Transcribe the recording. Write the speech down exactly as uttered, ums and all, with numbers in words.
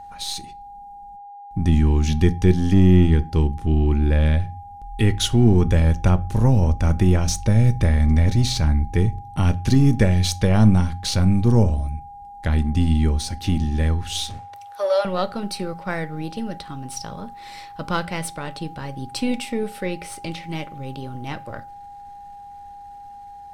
Así. Dios de telieto bulle, exude ta prota diastete nerisante, atrideste anaxandron, kai Dios Achilleus. Hello and welcome to Required Reading with Tom and Stella, a podcast brought to you by the Two True Freaks Internet Radio Network.